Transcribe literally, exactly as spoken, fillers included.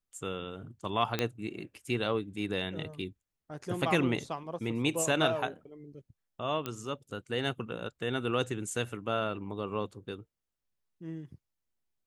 آه، طلعوا حاجات ج- كتير قوي جديدة يعني اه، اكيد. انت هتلاقيهم فاكر بعملوا م... مستعمرات في من مئة الفضاء سنة بقى لح... والكلام من ده. اه بالظبط، هتلاقينا كل... هتلاقينا دلوقتي بنسافر بقى المجرات وكده. مم.